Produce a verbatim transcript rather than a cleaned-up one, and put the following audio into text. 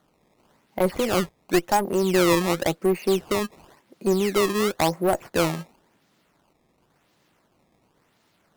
As soon as they come in, they will have appreciation immediately of what's there.